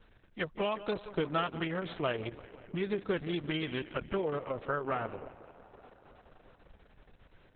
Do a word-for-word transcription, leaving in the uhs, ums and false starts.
If Glaucus could not be her slave, neither could he be the adorer of her rival.